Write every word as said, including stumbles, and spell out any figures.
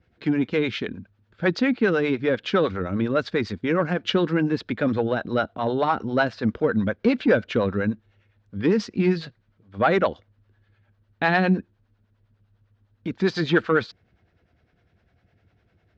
communication, particularly if you have children. I mean, let's face it, if you don't have children, this becomes a lot, a lot less important. But if you have children, this is vital. And if this is your first